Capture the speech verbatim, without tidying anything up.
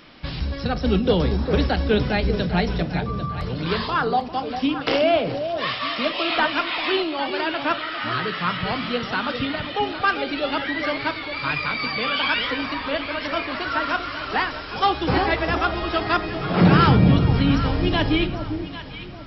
สนับสนุนโดยบริษัทเกลือไกรเอ็นเตอร์ไพรส์จำกัดโรงเรียนบ้านลองกองทีมเอเสียงปืนดังครับวิ่งออกไปแล้วนะครับมาด้วยความพร้อมเพรียงสามัคคีและมุ่งมั่นเลยทีเดียวครับคุณผู้ชมครับผ่านสามสิบเมตรแล้วนะครับสี่สิบเมตรกำลังจะเข้าสู่เส้นชัยครับและเข้าสู่เส้นชัยไปแล้วครับคุณผู้ชมครับ เก้าจุดสี่สอง วินาที